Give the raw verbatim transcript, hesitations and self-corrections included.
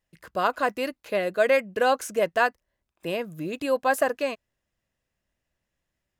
विखपाखातीर खेळगडे ड्रग्स घेतात तें वीट येवपासारकें.